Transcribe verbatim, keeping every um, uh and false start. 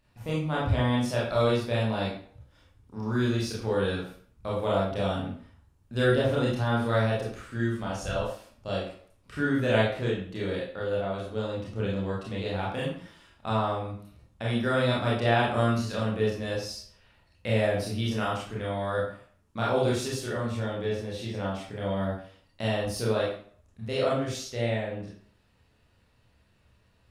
I think my parents have always been like really supportive of what I've done. There are definitely times where I had to prove myself, like prove that I could do it or that I was willing to put in the work to make it happen. Um, I mean, growing up, my dad owns his own business, and so he's an entrepreneur. My older sister owns her own business. She's an entrepreneur. And so like they understand